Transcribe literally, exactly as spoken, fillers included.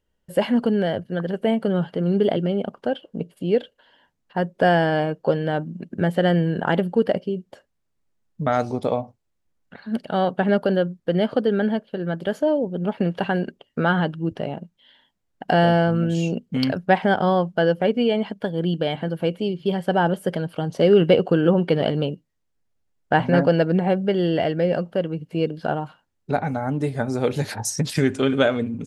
بس احنا كنا في المدرسة التانية كنا مهتمين بالألماني أكتر بكتير. حتى كنا ب- مثلا عارف جوتا أكيد. مع جوتا اه. اه، فاحنا كنا بناخد المنهج في المدرسة وبنروح نمتحن في معهد جوتا يعني. طب أم، ماشي. مم. فاحنا اه فدفعتي يعني حتى غريبة، يعني احنا دفعتي فيها سبعة بس كانوا فرنساوي والباقي كلهم كانوا ألماني. فاحنا تمام. كنا بنحب الألماني أكتر بكتير بصراحة. لا انا عندي عايز اقول لك، بس انت بتقول بقى من